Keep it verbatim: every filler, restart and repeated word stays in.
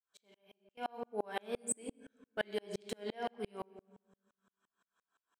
kusherehekewa kuwaenzi waliojitolea